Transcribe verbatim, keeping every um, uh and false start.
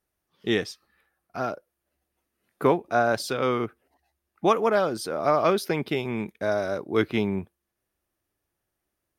Yes. Uh, cool. Uh, so what what else? I, I was thinking uh, working